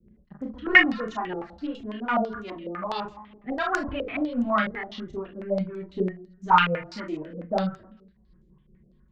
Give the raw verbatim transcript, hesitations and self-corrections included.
At the time of which I got the piece, the novel began to get lost, and no one paid any more attention to it than they do to Zaire City or the Duncan.